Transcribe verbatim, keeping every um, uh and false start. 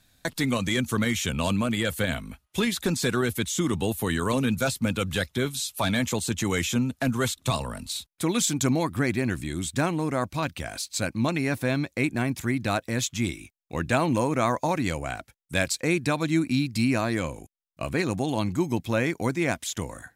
Acting on the information on Money F M, please consider if it's suitable for your own investment objectives, financial situation, and risk tolerance. To listen to more great interviews, download our podcasts at money f m eight nine three dot s g or download our audio app. That's A W E D I O. Available on Google Play or the App Store.